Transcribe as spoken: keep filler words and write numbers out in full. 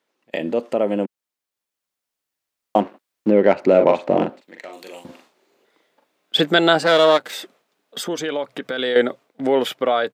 En ole tarvinnut nykähtelee vastaan, että mikä on tilanne. Sitten mennään seuraavaksi susilokkipeliin Wolfsbright